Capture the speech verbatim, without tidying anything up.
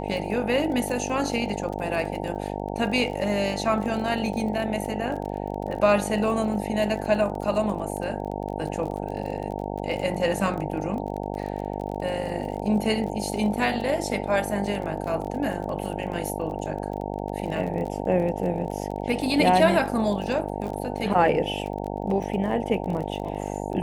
veriyor ve mesela şu an şeyi de çok merak ediyorum. Tabii e, Şampiyonlar Ligi'nden mesela e, Barcelona'nın finale kal- kalamaması da çok e, enteresan bir durum. E, Inter işte Inter'le şey Paris Saint-Germain kaldı değil mi? otuz bir Mayıs'ta olacak final. Evet, evet, evet. Peki yine yani, iki ayaklı mı olacak yoksa tek? Hayır. Bu final tek maç.